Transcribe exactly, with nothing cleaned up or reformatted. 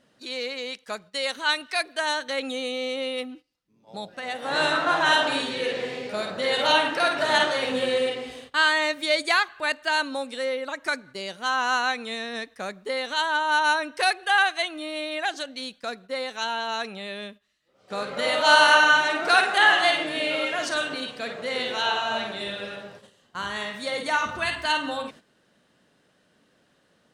marié, coq d'airain, coq d'araignée. Mon père m'a marié, coq d'airain, coq d'araignée. Un vieillard pointe à mon gré, la coque d'érang, coque d'érang, coque d'araignée, la jolie coque d'érang. Coque d'érang, coque d'araignée, la jolie coque d'érang. Un vieillard pointe à mon gré.